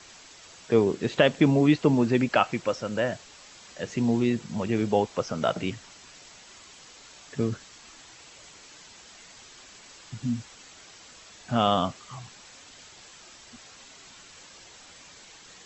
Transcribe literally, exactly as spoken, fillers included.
तो इस टाइप की मूवीज तो मुझे भी काफी पसंद है। ऐसी मूवीज मुझे भी बहुत पसंद आती है। तो हम्म, हाँ